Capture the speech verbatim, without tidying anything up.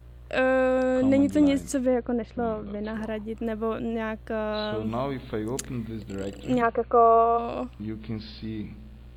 Uh, není to nic, co by jako nešlo no, vynahradit, nebo nějak... Uh, so now if I open this directory, nějak jako... You can see